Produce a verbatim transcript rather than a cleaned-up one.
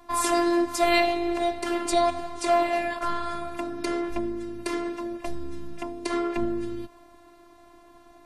To turn the projector on.